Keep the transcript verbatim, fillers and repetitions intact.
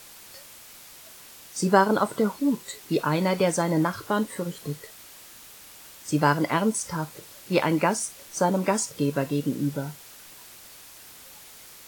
Sie waren auf der Hut, wie einer, der seine Nachbarn fürchtet. Sie waren ernsthaft, wie ein Gast seinem Gastgeber gegenüber.